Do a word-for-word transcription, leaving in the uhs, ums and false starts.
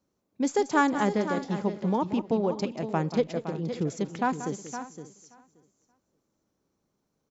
Mister Tan added that he hoped more people would take advantage of the inclusive classes.